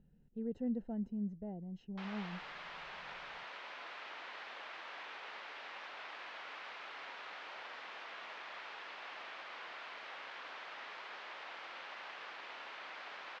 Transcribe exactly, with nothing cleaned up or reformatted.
He returned to Fantine's bed, and she went on.